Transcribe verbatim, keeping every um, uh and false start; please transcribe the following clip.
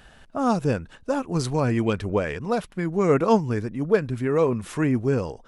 Ah, then, that was why you went away, and left me word only that you went of your own free will.